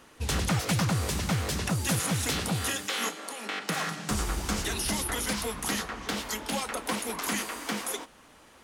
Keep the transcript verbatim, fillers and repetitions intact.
T'as tes fous, c'est banquier et le comptable. Y'a une chose que j'ai compris, que toi t'as pas compris.